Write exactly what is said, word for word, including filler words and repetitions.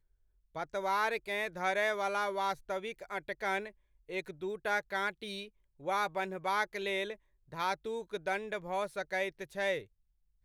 पतवारकेँ धरयवला वास्तविक अँटकन एक दूटा काँटी वा बन्हबाक लेल धातुक दण्ड भऽ सकैत छै।